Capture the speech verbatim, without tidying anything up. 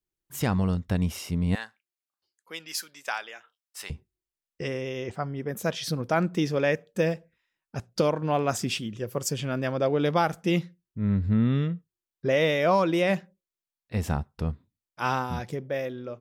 Siamo lontanissimi, eh? Quindi Sud Italia. Sì. E fammi pensare, ci sono tante isolette attorno alla Sicilia. Forse ce ne andiamo da quelle parti? Mm-hmm. Le Eolie? Esatto. Ah, che bello.